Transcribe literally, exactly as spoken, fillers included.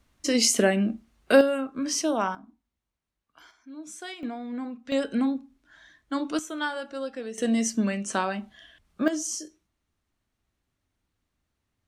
Isso é estranho. Ah, mas sei lá, não sei, não, não, me pe- não, não me passou nada pela cabeça nesse momento, sabem? Mas